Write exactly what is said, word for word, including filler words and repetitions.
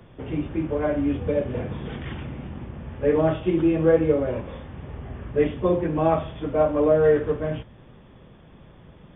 Teach people how to use bed nets. They launched T V and radio ads. They spoke in mosques about malaria prevention.